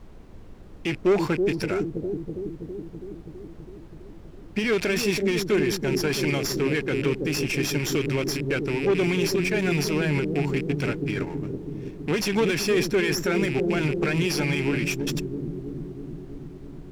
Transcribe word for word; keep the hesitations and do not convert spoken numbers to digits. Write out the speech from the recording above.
Эпоха Петра. Период российской истории с конца семнадцатого века до тысяча семьсот двадцать пятого года мы не случайно называем эпохой Петра Первого. В эти годы вся история страны буквально пронизана его личностью.